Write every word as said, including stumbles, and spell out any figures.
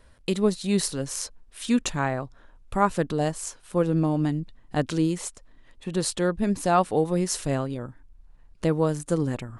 It was useless, futile, profitless, for the moment, at least, to disturb himself over his failure. There was the letter.